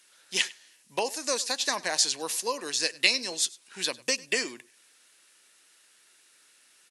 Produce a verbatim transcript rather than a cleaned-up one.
Yeah, both of those touchdown passes were floaters that Daniels, who's a big dude,